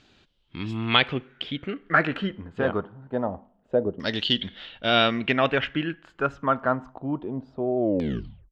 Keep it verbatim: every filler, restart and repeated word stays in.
Michael Keaton? Michael Keaton, sehr ja. gut, genau. Sehr gut, Michael Keaton. Ähm, genau, der spielt das mal ganz gut in so